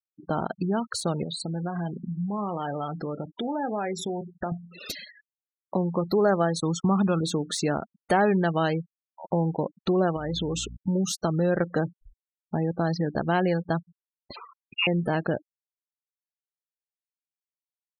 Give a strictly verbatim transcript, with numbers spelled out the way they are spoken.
jakson, jossa me vähän maalaillaan tuota tulevaisuutta. Onko tulevaisuus mahdollisuuksia täynnä vai onko tulevaisuus musta mörkö vai jotain sieltä väliltä? Lentääkö